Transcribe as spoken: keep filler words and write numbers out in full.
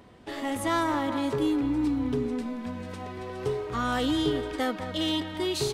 हजार दिन आई तब एक